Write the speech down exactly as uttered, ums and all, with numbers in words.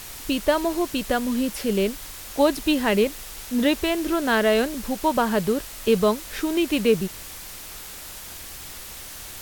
পিতামহ পিতামহী ছিলেন কোচবিহারের নৃপেন্দ্র নারায়ণ ভূপ বাহাদুর এবং সুনীতি দেবী।